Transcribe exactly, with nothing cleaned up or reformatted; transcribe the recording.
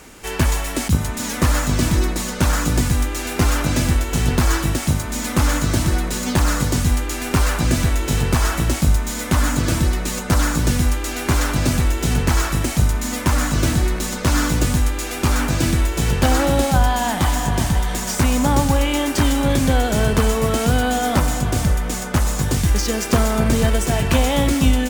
Just on the other side, can you